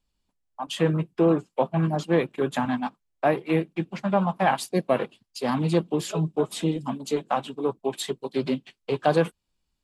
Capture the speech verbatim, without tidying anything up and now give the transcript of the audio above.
মানুষের মৃত্যু কখন আসবে কেউ জানে না। তাই এ এই প্রশ্নটা মাথায় আসতেই পারে যে আমি যে পরিশ্রম করছি, আমি যে কাজগুলো করছি প্রতিদিন, এই কাজের